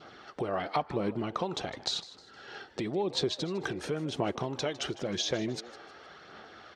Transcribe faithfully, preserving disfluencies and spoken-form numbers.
where I upload my contacts. The award system confirms my contacts with those same